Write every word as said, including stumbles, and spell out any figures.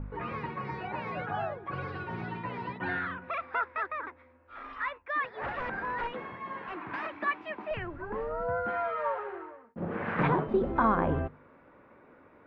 I've got you, toy boy. And I've got you too. Tap the eye.